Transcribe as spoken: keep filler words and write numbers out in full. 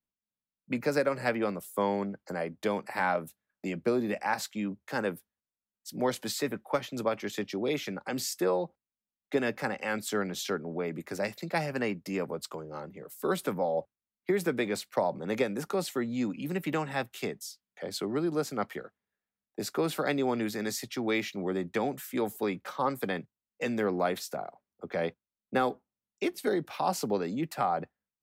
because I don't have you on the phone and I don't have the ability to ask you kind of more specific questions about your situation, I'm still going to kind of answer in a certain way because I think I have an idea of what's going on here. First of all, here's the biggest problem. And again, this goes for you, even if you don't have kids. Okay, so really listen up here. This goes for anyone who's in a situation where they don't feel fully confident in their lifestyle. Okay, now it's very possible that you, Todd,